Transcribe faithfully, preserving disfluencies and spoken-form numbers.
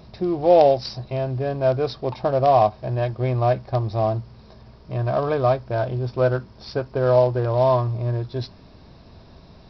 two volts, and then uh, this will turn it off, and that green light comes on. And I really like that. You just let it sit there all day long, and it just